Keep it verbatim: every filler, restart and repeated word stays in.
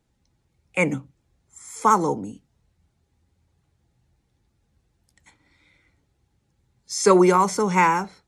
and follow me. So we also have